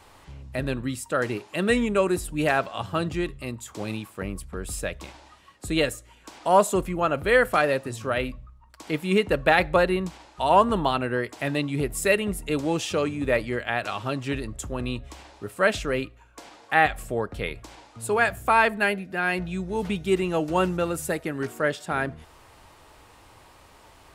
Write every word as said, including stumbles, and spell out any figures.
and then restart it. And then you notice we have one hundred twenty frames per second. So yes, also if you want to verify that this is right, if you hit the back button on the monitor and then you hit settings, it will show you that you're at one hundred twenty refresh rate at four K. So at five ninety-nine, you will be getting a one millisecond refresh time.